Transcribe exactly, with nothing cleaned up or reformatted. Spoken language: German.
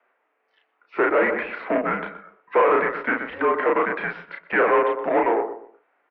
Sein eigentliches Vorbild war allerdings der Wiener Kabarettist Gerhard Brunner.